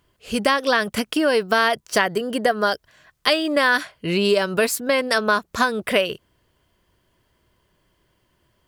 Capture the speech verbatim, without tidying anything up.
ꯍꯤꯗꯥꯛ ꯂꯥꯡꯊꯛꯀꯤ ꯑꯣꯏꯕ ꯆꯥꯗꯤꯡꯒꯤꯗꯃꯛ ꯑꯩꯅ ꯔꯤꯏꯝꯕꯔꯁꯃꯦꯟꯠ ꯑꯃ ꯐꯪꯈ꯭ꯔꯦ꯫